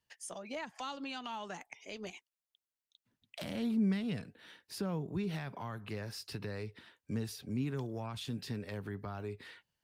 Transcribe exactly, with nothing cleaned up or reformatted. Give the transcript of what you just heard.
So yeah, follow me on all that. Amen. Amen. So we have our guest today, Miss Meta Washington, everybody.